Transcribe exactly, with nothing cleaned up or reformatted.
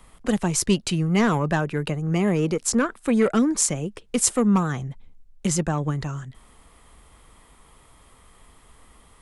But if I speak to you now about your getting married, it's not for your own sake, it's for mine, Isabel went on.